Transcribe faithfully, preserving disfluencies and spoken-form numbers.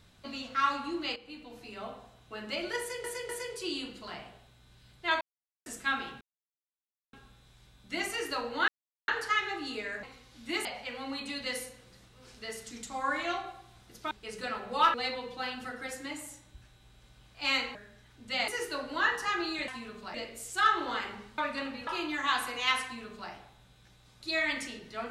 It'll be how you make people feel when they listen, listen, listen to you play. Now, this is coming. This is the one time of year, this, and when we do this, this tutorial, it's probably is going to walk label playing for Christmas. And this is the one time of year for you to play that someone is going to be in your house and ask you to play. Guaranteed. Don't